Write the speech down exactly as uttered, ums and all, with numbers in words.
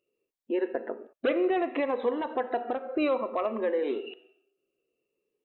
இருக்கட்டும். பெண்களுக்கு என சொல்லப்பட்ட பிரத்யோக பலன்களில்